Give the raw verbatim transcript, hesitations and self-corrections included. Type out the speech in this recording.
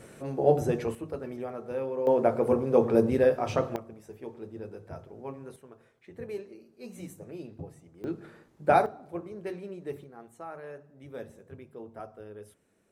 optzeci o sută de milioane de euro, dacă vorbim de o clădire, așa cum ar trebui să fie o clădire de teatru. Vorbim de sume. Și trebuie, există, nu e imposibil, dar vorbim de linii de finanțare diverse. Trebuie căutate resurse.